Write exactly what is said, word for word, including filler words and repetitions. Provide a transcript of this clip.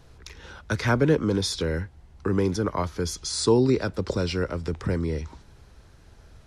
A cabinet minister remains in office solely at the pleasure of the premier.